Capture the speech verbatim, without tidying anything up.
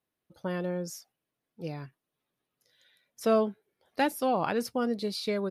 planners. Yeah. So that's all. I just wanted to just share with